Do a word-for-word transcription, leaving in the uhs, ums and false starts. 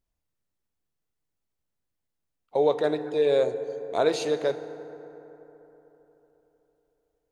هو كانت آه، معلش هي كانت